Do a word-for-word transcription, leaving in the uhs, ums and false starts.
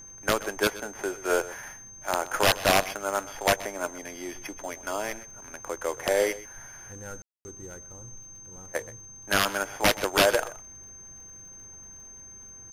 nodes and distance is the uh, correct option that I'm selecting, and I'm going to use two point nine. I'm going to click OK. And now with the icon, the last okay. one. Now I'm going to select the red